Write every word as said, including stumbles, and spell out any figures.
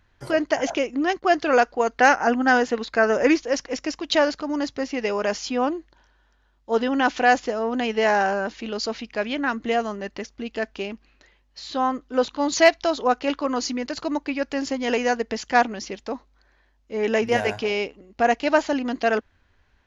Cuenta, es que no encuentro la cuota, alguna vez he buscado, he visto, es, es que he escuchado, es como una especie de oración o de una frase o una idea filosófica bien amplia donde te explica que son los conceptos o aquel conocimiento, es como que yo te enseñé la idea de pescar, ¿no es cierto? Eh, la idea de Ya, que, ¿para qué vas a alimentar al